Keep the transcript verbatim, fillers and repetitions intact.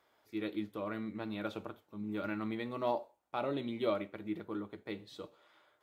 il Toro in maniera soprattutto migliore. Non mi vengono parole migliori per dire quello che penso.